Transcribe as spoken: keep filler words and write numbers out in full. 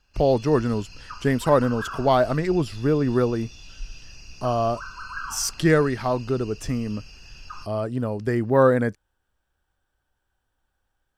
Paul George and it was James Harden and it was Kawhi. I mean, it was really, really uh, scary how good of a team, uh, you know, they were. And it